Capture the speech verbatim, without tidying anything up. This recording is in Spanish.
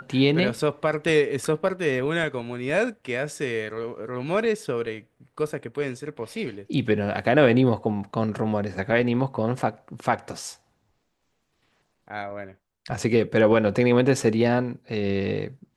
tiene... Pero sos parte, sos parte de una comunidad que hace ru- rumores sobre cosas que pueden ser posibles. Y pero acá no venimos con, con rumores, acá venimos con fac- factos. Ah, bueno. Así que, pero bueno, técnicamente serían eh,